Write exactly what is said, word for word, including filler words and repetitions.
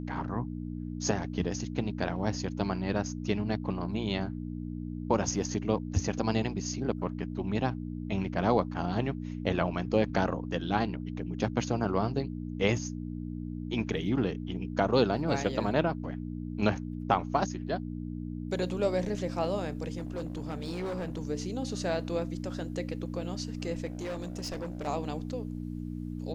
carro. O sea, quiere decir que Nicaragua de cierta manera tiene una economía, por así decirlo, de cierta manera invisible, porque tú miras en Nicaragua cada año el aumento de carro del año y que muchas personas lo anden es increíble, y un carro del año Vaya. de cierta manera pues no es tan fácil ya. Pero tú lo ves reflejado, en, por ejemplo, en tus amigos, en tus vecinos, o sea, tú has visto gente que tú conoces que efectivamente se ha comprado un auto.